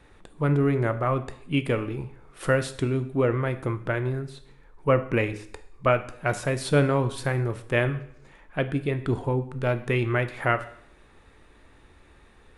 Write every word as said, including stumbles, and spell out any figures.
wandering about eagerly, first to look where my companions were placed, but as I saw no sign of them, I began to hope that they might have